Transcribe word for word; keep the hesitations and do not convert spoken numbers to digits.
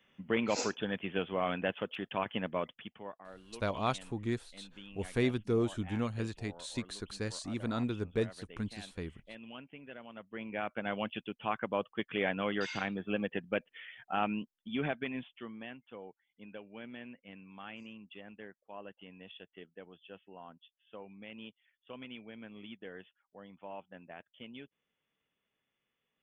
bring opportunities as well, and that's what you're talking about. People are looking. Thou asked for gifts, or favored those who do not hesitate to seek success, even under the beds of prince's favorites. And one thing that I want to bring up, and I want you to talk about quickly, I know your time is limited, but um, you have been instrumental in the Women in Mining Gender Equality Initiative that was just launched. So many, so many women leaders were involved in that. Can you